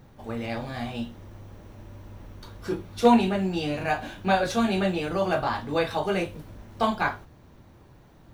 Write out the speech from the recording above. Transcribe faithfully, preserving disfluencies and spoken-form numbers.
เอาไว้แล้วไงคือช่วงนี้มันมีมาช่วงนี้มันมีโรคระบาดด้วยเขาก็เลยต้องกัก